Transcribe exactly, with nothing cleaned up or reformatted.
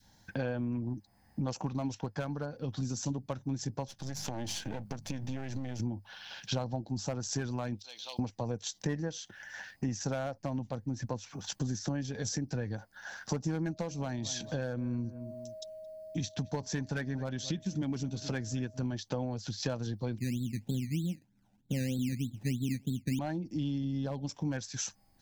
Um, nós coordenamos com a Câmara a utilização do Parque Municipal de Exposições. A partir de hoje mesmo já vão começar a ser lá entregues algumas paletes de telhas e será então no Parque Municipal de Exposições essa entrega. Relativamente aos bens, um, isto pode ser entregue em vários sítios, mesmo as juntas de freguesia também estão associadas e podem ter a junta de freguesia, a junta de freguesia também e alguns comércios.